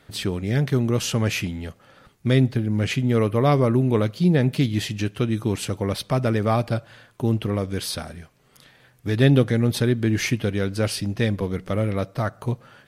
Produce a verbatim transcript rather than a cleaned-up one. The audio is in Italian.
e anche un grosso macigno. Mentre il macigno rotolava lungo la china, anch'egli si gettò di corsa con la spada levata contro l'avversario. Vedendo che non sarebbe riuscito a rialzarsi in tempo per parare l'attacco,